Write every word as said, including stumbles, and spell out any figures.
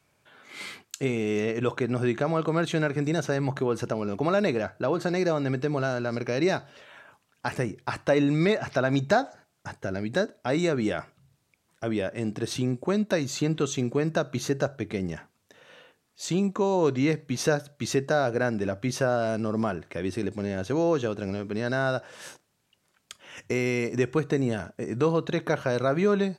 Eh, los que nos dedicamos al comercio en Argentina sabemos qué bolsa estamos hablando. Como la negra, la bolsa negra donde metemos la, la mercadería. Hasta ahí, hasta, el me, hasta la mitad, hasta la mitad, ahí había, había entre cincuenta y ciento cincuenta pisetas pequeñas. cinco o diez pizzas, pisetas grandes, la pizza normal, que a veces le ponían cebolla, otra que no le ponía nada. Eh, después tenía eh, dos o tres cajas de ravioles,